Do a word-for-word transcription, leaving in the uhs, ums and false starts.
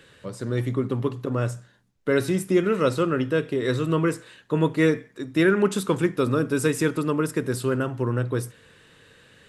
O se me dificulta un poquito más. Pero sí, tienes razón, ahorita que esos nombres como que t- tienen muchos conflictos, ¿no? Entonces hay ciertos nombres que te suenan por una cuestión.